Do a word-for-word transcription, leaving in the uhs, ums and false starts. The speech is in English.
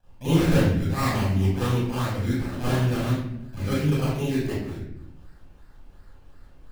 오늘은 사람 못하는 과를 하려면 너희가 보겠고